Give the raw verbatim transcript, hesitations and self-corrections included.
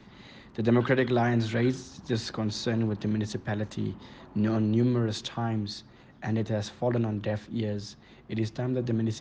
The Democratic Alliance raised this concern with the municipality on numerous times, and it has fallen on deaf ears. It is time that the municipality